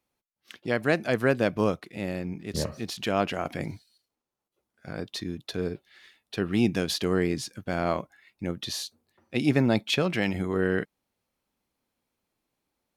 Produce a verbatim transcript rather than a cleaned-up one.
Yeah, I've read I've read that book, and it's yes. it's jaw dropping uh, to to to read those stories about, you know, just even like children who were